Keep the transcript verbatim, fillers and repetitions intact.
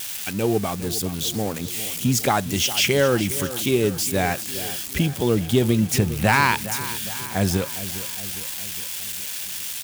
I know about this till this morning. He's got this charity for kids that people are giving to that as a